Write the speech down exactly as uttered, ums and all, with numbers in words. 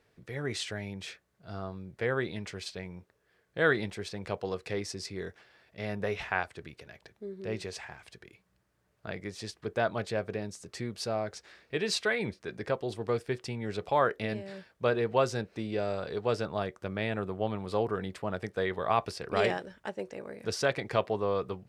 very strange, um, very interesting, very interesting couple of cases here. And they have to be connected. Mm-hmm. They just have to be. Like, it's just with that much evidence, the tube socks. It is strange that the couples were both fifteen years apart, and yeah. but it wasn't the uh, it wasn't like the man or the woman was older in each one. I think they were opposite, right? Yeah, I think they were. Yeah. The second couple, the the